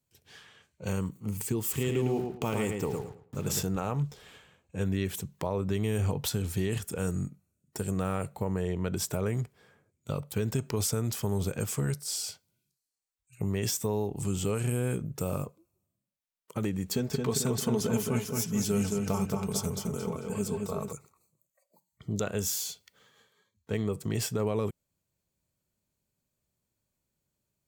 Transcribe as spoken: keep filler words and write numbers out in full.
Um, Vilfredo Pareto, dat is zijn naam. En die heeft bepaalde dingen geobserveerd en daarna kwam hij met de stelling dat twintig procent van onze efforts er meestal voor zorgen dat... Allee, die twintig procent van onze efforts, die zorgen voor tachtig procent van de resultaten. Dat is... Ik denk dat de meesten dat wel